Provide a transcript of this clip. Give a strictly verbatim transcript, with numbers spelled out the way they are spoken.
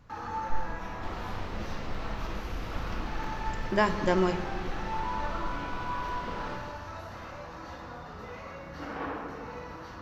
Да, домой.